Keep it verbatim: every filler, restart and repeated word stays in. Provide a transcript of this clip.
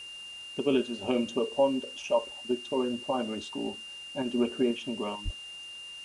The village is home to a pond, shop, Victorian primary school and a recreation ground.